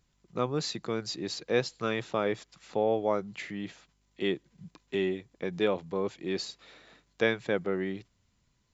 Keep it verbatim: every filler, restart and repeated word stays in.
Number sequence is S nine five four one three eight A and date of birth is ten February